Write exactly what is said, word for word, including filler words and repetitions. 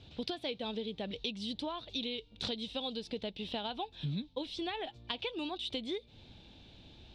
Pour toi, ça a été un véritable exutoire. Il est très différent de ce que tu as pu faire avant. Mmh. Au final, à quel moment tu t'es dit